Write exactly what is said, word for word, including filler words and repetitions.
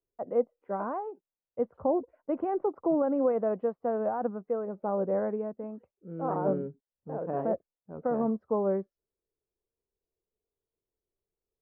It's dry. It's cold. They canceled school anyway, though, just uh, out of a feeling of solidarity, I think. Mm, um, okay. But okay. For homeschoolers.